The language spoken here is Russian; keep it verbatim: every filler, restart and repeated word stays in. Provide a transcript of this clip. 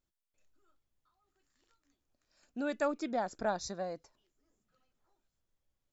ну это у тебя спрашивает